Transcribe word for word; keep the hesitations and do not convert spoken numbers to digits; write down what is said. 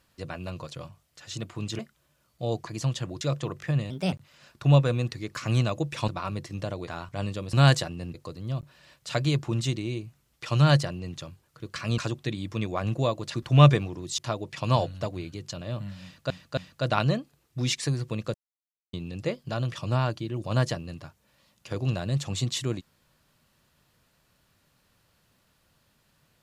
이제 만난 거죠. 자신의 본질을 어, 자기 성찰을 못 지각적으로 표현했는데 도마뱀은 되게 강인하고 변 마음에 든다라고 라는 점에서 변화하지 않는 거거든요. 자기의 본질이 변화하지 않는 점. 그리고 강인 가족들이 이분이 완고하고 자기 도마뱀으로 하고 변화 없다고 음. 얘기했잖아요. 음. 그러니까, 그러니까, 그러니까 나는 무의식 속에서 보니까 있는데 나는 변화하기를 원하지 않는다. 결국 나는 정신치료를